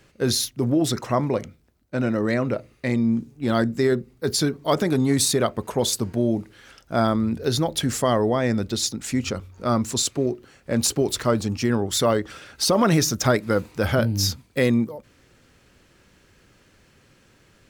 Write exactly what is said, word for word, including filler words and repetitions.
is the walls are crumbling in and around it. And, you know, there it's a, I think a new setup across the board um, is not too far away in the distant future um, for sport and sports codes in general. So someone has to take the, the hits. Mm. And